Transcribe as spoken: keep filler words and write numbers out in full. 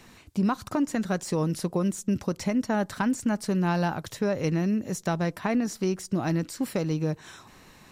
Die Machtkonzentration zugunsten potenter transnationaler AkteurInnen ist dabei keineswegs nur eine zufällige